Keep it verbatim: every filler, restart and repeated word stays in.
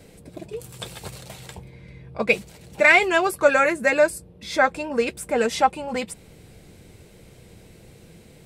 ¿Está por aquí? Ok, traen nuevos colores de los Shocking Lips, que los Shocking Lips